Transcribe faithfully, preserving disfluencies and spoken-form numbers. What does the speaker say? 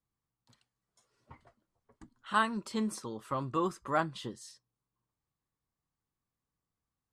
Hang tinsel from both branches.